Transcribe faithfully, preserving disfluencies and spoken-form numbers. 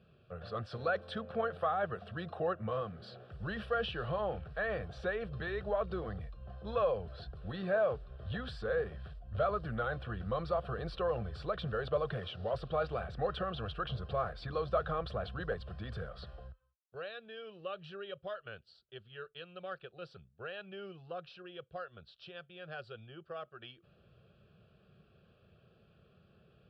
On select two point five or three quart mums. Refresh your home and save big while doing it. Lowe's, we help, you save. Valid through nine three. Mums offer in-store only. Selection varies by location. While supplies last. More terms and restrictions apply. See Lowe's.com slash rebates for details. Brand new luxury apartments. If you're in the market, listen. Brand new luxury apartments. Champion has a new property.